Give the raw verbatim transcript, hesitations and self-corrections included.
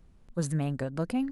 Was the man good looking?